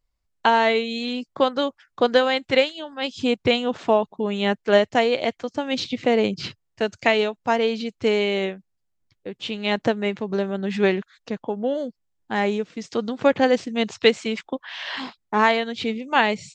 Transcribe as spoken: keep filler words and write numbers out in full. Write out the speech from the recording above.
Aí, quando, quando eu entrei em uma que tem o foco em atleta, aí é totalmente diferente. Tanto que aí eu parei de ter. Eu tinha também problema no joelho, que é comum. Aí eu fiz todo um fortalecimento específico. Aí eu não tive mais.